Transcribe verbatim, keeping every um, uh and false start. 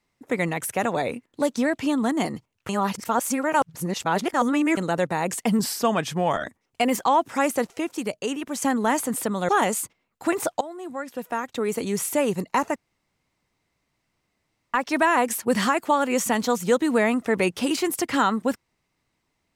for your next getaway, like European linen, leather bags, and so much more. And is all priced at fifty to eighty percent less than similar. Plus, Quince only works with factories that use safe and ethical. Pack your bags with high-quality essentials you'll be wearing for vacations to come with